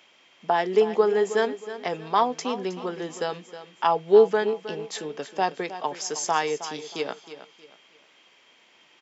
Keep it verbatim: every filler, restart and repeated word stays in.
Bilingualism and multilingualism are woven into the fabric of society here.